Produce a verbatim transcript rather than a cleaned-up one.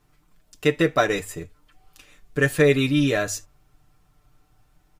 ¿Qué te parece? ¿Preferirías